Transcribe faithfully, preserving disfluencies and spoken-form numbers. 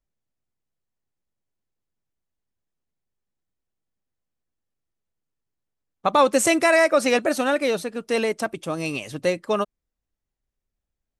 Papá, usted se encarga de conseguir el personal que yo sé que usted le echa pichón en eso. Usted conoce.